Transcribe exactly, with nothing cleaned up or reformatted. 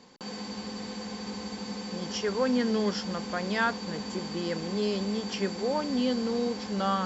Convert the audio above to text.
ничего не нужно понятно тебе мне ничего не нужно